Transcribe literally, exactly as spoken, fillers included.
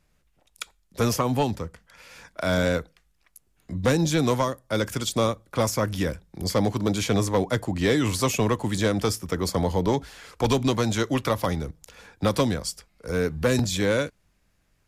ten sam wątek. E, będzie nowa elektryczna klasa G. Samochód będzie się nazywał E Q G. Już w zeszłym roku widziałem testy tego samochodu. Podobno będzie ultra fajny. Natomiast e, będzie